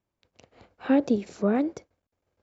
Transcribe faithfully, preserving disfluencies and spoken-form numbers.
Hardy friend.